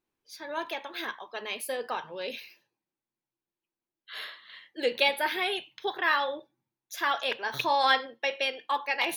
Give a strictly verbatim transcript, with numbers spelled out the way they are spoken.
ฉันว่าแกต้องหา organizer ก่อนเว้ย หรือแกจะให้พวกเราชาวเอกละครไปเป็น organizer